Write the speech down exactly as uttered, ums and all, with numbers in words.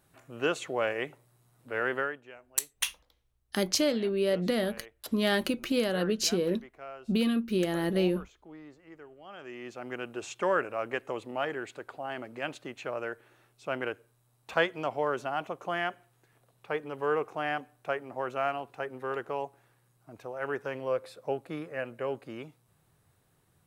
this way, very, very gently. Acheli wiya dek, nyaki piera bichel, bino piera reo. Squeeze either one of these, I'm going to distort it. I'll get those miters to climb against each other. So I'm going to tighten the horizontal clamp, tighten the vertical clamp, tighten horizontal, tighten vertical, until everything looks okie and dokie.